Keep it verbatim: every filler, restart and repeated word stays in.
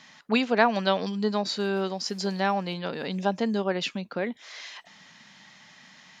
Oui, voilà, on a on est dans ce dans cette zone-là, on est une, une vingtaine de relations écoles.